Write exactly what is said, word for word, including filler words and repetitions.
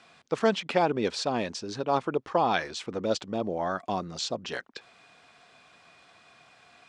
The French Academy of Sciences had offered a prize for the best memoir on the subject.